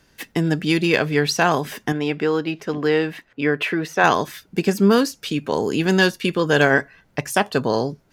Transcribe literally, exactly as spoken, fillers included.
in the beauty of yourself and the ability to live your true self. Because most people, even those people that are acceptable